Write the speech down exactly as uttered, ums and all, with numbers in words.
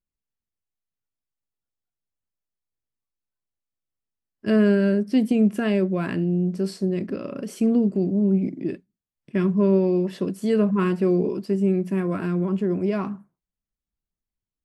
呃，最近在玩就是那个《星露谷物语》，然后手机的话就最近在玩《王者荣耀》。